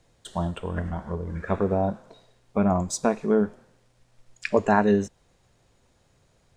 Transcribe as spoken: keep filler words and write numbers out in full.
explanatory. I'm not really going to cover that. But um, specular, what that is,